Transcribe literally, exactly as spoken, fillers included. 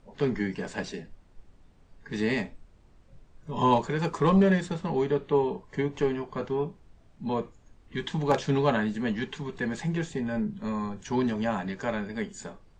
없던 교육이야, 사실. 그지? 어, 그래서 그런 면에 있어서는 오히려 또 교육적인 효과도 뭐 유튜브가 주는 건 아니지만 유튜브 때문에 생길 수 있는 어, 좋은 영향 아닐까라는 생각이 있어.